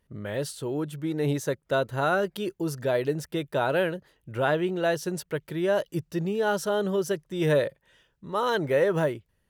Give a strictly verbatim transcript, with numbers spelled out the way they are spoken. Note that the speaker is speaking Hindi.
मैं सोच भी नहीं सकता था कि उस गाइडेंस के कारण ड्राइविंग लाइसेंस प्रक्रिया इतनी आसान हो सकती है। मान गए भाई!